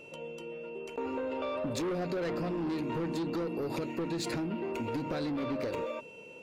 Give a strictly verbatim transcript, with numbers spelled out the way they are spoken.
যোৰহাটৰ এখন নিৰ্ভৰযোগ্য ঔষধ প্ৰতিষ্ঠান দীপালী মেডিকেল।